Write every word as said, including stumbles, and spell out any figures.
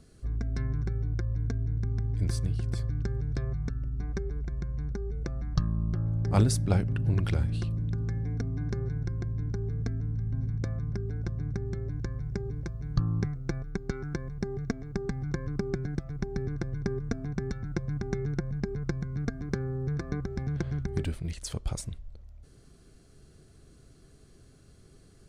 ins Nichts. Alles bleibt ungleich. Wir dürfen nichts verpassen.